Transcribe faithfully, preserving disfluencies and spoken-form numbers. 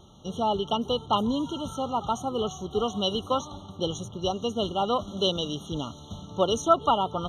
La provincia de Alicante también quiere ser la casa de los futuros médicos de los estudiantes del grado de Medicina. Por eso, para conocer